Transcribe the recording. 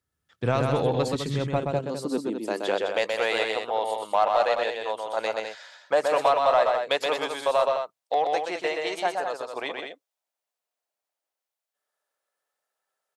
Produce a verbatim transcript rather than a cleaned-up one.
Biraz, Biraz da orada seçim yaparken nasıl yapayım sence? Hani metroya yakın mı olsun, Marmara'ya mı yakın olsun? Hani metro Marmaray, metrobüs falan. Oradaki dengeyi sence nasıl kurayım?